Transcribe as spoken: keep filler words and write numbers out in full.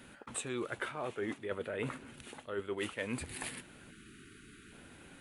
to a car boot the other day, over the weekend,